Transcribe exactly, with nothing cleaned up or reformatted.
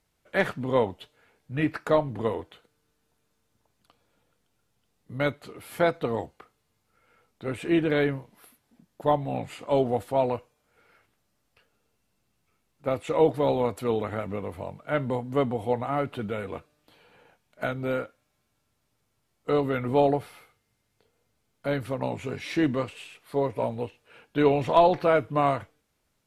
echt brood, niet kambrood. Met vet erop. Dus iedereen kwam ons overvallen. Dat ze ook wel wat wilden hebben ervan. En we begonnen uit te delen. En de Erwin Wolf, een van onze Schubers, voorstanders, die ons altijd maar